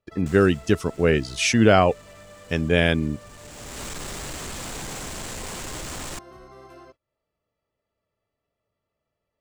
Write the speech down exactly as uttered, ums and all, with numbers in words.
in very different ways. A shootout, and then